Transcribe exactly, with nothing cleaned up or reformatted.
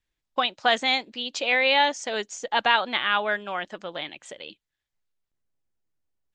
Point Pleasant Beach area. So it's about an hour north of Atlantic City.